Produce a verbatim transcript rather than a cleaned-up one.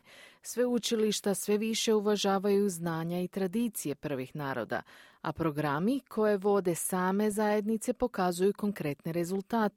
Sveučilišta sve više uvažavaju znanja i tradicije prvih naroda, a programi koje vode same zajednice pokazuju konkretne rezultate.